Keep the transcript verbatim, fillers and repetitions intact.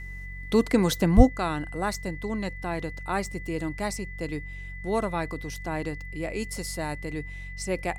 Tutkimusten mukaan lasten tunnetaidot, aistitiedon käsittely, vuorovaikutustaidot ja itsesäätely sekä